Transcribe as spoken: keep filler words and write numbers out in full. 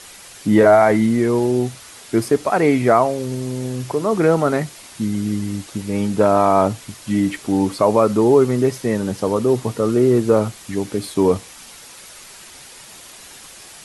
E aí eu, eu separei já um cronograma, né? Que, que vem da, de, tipo, Salvador e vem descendo, né? Salvador, Fortaleza, João Pessoa.